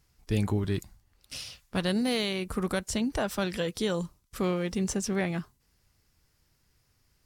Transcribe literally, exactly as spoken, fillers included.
Det er en god idé. Hvordan øh, kunne du godt tænke dig, at folk reagerede på dine tatoveringer?